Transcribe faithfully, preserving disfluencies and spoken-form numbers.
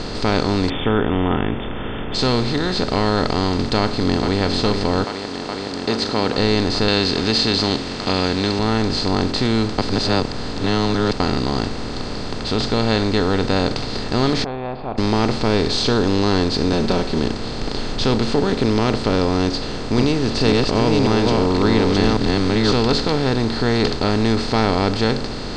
by only certain lines. So here's our um, document we have so far. It's called A, and it says this is a new line, this is line two, up in this out, now we're final line. So let's go ahead and get rid of that. And let me show you guys how to modify certain lines in that document. So before we can modify the lines, we need to take all the lines, we'll read them out. So let's go ahead and create a new file object.